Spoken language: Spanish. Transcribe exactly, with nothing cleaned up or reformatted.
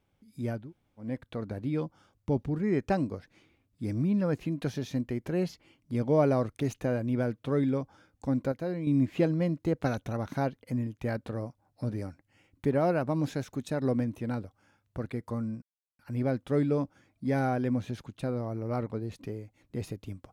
y Adu, con Héctor Darío, popurrí de tangos, y en mil novecientos sesenta y tres llegó a la orquesta de Aníbal Troilo, contratado inicialmente para trabajar en el Teatro Odeón. Pero ahora vamos a escuchar lo mencionado, porque con Aníbal Troilo ya le hemos escuchado a lo largo de este, de este tiempo.